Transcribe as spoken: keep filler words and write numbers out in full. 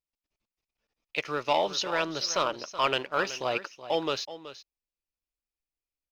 It revolves around the Sun on an Earth-like, almost